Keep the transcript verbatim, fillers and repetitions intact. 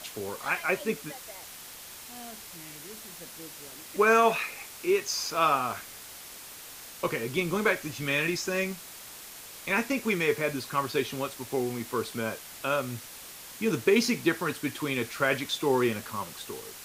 for. I, I think that. Okay, this is a big one. Well, it's uh. Okay, again, going back to the humanities thing, and I think we may have had this conversation once before when we first met. Um, you know, the basic difference between a tragic story and a comic story.